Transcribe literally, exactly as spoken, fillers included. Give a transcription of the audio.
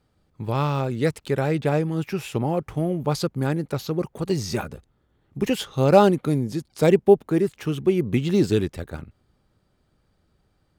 واہ! یتھ کرایہ جایہ منٛز چھ سمارٹ ہوم وصف میانہ تصور کھوتہٕ زیادٕ۔ بہٕ چھس حیران کُن ز ژرِ پوٚپ کٔرتھ چھس بہٕ یہ بجلی زٲلِتھ ہیکان۔